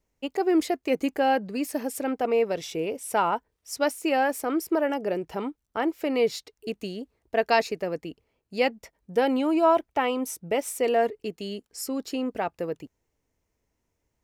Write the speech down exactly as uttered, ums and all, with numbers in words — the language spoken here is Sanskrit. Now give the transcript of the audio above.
एकविंशत्यधिक द्विसहस्रं तमे वर्षे सा स्वस्य संस्मरणग्रन्थम् अन्ऴिनिश्ड् इति प्रकाशितवती, यत् the New York times best seller इति सूचीं प्राप्तवती।